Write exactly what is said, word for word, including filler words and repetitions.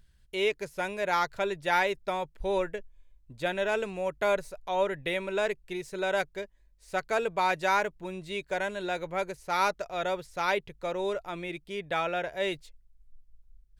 एक सङ राखल जाय तँ फोर्ड, जनरल मोटर्स आओर डेमलर क्रिसलरक सकल बाजार पूँजीकरण लगभग सात अरब साठि करोड़ अमरीकी डॉलर अछि।